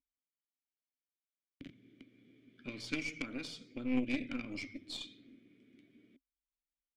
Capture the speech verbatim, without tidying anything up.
Els seus pares van morir a Auschwitz.